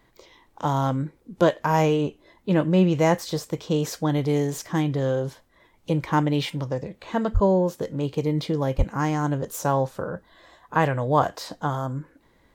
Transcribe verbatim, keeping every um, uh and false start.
Um, but I, you know, maybe that's just the case when it is kind of in combination with other chemicals that make it into like an ion of itself, or I don't know what. Um,